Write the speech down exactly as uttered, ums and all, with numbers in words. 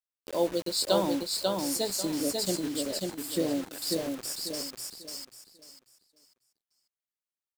over the stone, over the stone, sensing your temperature, feeling, feeling, feeling.